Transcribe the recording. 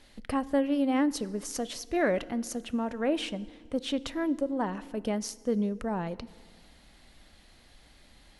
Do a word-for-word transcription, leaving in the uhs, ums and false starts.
But Catherine answered with such spirit and such moderation that she turned the laugh against the new bride.